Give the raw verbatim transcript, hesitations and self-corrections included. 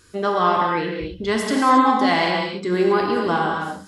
the lottery. Just a normal day, doing what you love.